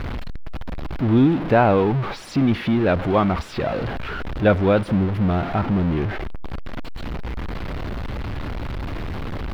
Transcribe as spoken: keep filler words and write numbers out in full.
Wu Dao signifie la voie martiale, la voie du mouvement harmonieux.